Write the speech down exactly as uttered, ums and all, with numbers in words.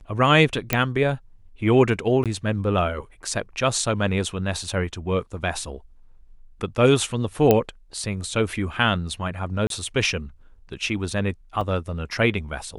Arrived at Gambia, he ordered all his men below, except just so many as were necessary to work the vessel, that those from the fort, seeing so few hands, might have no suspicion that she was any other than a trading vessel.